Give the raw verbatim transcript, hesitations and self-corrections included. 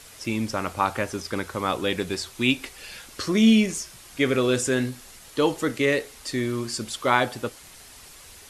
Teams on a podcast that's going to come out later this week. Please give it a listen. Don't forget to subscribe to the